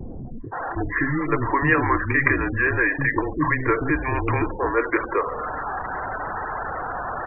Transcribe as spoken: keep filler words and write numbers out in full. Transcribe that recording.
La première mosquée canadienne a été construite à Edmonton, en Alberta.